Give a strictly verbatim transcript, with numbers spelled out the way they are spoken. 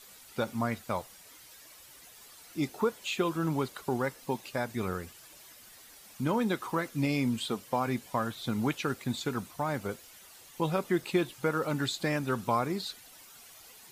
that might help. Equip children with correct vocabulary. Knowing the correct names of body parts and which are considered private will help your kids better understand their bodies